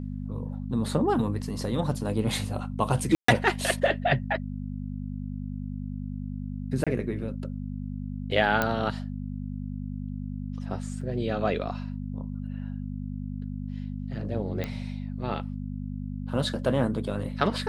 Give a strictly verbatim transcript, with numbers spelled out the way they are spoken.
そうでもその前も別にさ、よん発投げるよりさ、バカつきふざけたグリップだった。いやー、さすがにやばいわ。いやでもね、まあ楽しかったね、あの時はね。楽しかった。